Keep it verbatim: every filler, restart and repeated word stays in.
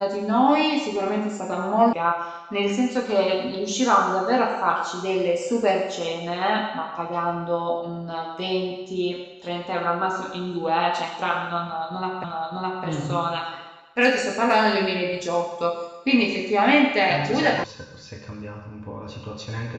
di noi sicuramente è stata molto, nel senso che riuscivamo davvero a farci delle super cene, ma pagando un venti trenta euro al massimo in due, eh, cioè entrambi, non, non, a, non a persona. Mm. Però ti sto parlando del duemiladiciotto, quindi effettivamente... Eh, tu sì, da... si è cambiato un po' la situazione anche